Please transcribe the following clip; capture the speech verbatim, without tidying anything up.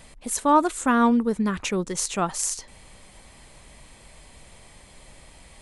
His father frowned with natural distrust.